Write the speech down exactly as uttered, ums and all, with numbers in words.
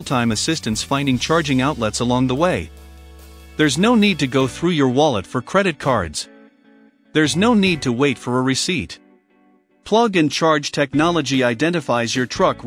real-time assistance finding charging outlets along the way. There's no need to go through your wallet for credit cards. There's no need to wait for a receipt. Plug and Charge technology identifies your truck